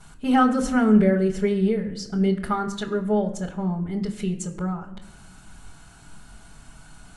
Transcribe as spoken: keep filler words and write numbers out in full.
He held the throne barely three years, amid constant revolts at home and defeats abroad.